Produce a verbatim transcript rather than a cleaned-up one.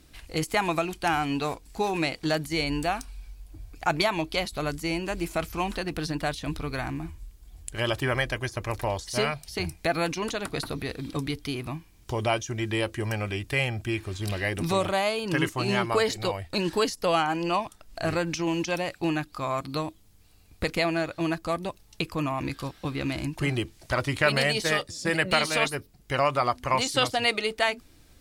e stiamo valutando come l'azienda, abbiamo chiesto all'azienda di far fronte e di presentarci un programma. Relativamente a questa proposta? Sì, sì, per raggiungere questo ob- obiettivo. Può darci un'idea più o meno dei tempi, così magari dopo vorrei telefoniamo in questo, anche noi. In questo anno raggiungere un accordo, perché è un, un accordo economico, ovviamente. Quindi praticamente Quindi so, se ne parlerebbe so, però dalla prossima... Di sostenibilità